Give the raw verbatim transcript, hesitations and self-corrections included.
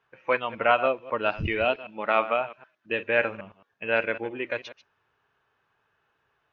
Fue nombrado por la ciudad morava de Brno, en la República Checa.